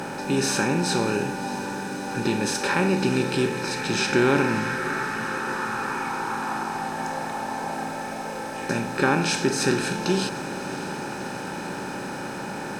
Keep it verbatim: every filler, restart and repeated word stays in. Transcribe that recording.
wie es sein soll, an dem es keine Dinge gibt, die stören. Nein, ganz speziell für dich.